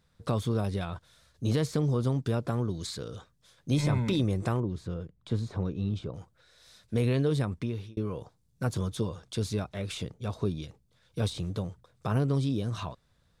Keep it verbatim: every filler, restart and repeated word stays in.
告诉大家，你在生活中不要当乳蛇，你想避免当乳蛇，就是成为英雄。嗯、每个人都想 be a hero， 那怎么做？就是要 action， 要会演，要行动，把那个东西演好。